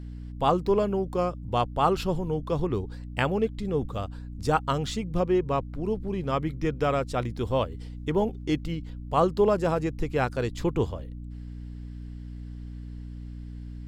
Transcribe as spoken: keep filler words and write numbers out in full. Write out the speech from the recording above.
পালতোলা নৌকা বা পাল সহ নৌকা হল এমন একটি নৌকা, যা আংশিকভাবে বা পুরোপুরি নাবিকদের দ্বারা চালিত হয় এবং এটি পালতোলা জাহাজের থেকে আকারে ছোট হয়।